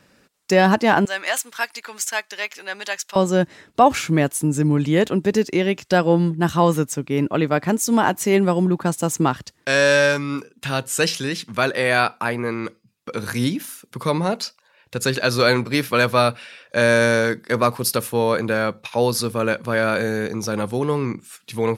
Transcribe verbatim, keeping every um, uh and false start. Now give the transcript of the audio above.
Der hat ja an seinem ersten Praktikumstag direkt in der Mittagspause Bauchschmerzen simuliert und bittet Erik darum, nach Hause zu gehen. Oliver, kannst du mal erzählen, warum Lukas das macht? Ähm, tatsächlich, weil er einen Brief bekommen hat. Tatsächlich, also einen Brief, weil er war, äh, er war kurz davor in der Pause, weil er war ja äh, in seiner Wohnung, die Wohnung